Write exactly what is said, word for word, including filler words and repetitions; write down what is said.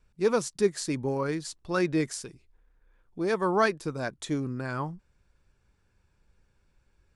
Give us Dixie, boys. Play Dixie. We have a right to that tune now.